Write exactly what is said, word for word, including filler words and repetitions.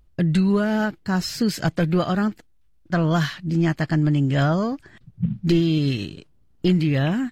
dua kasus atau dua orang telah dinyatakan meninggal di India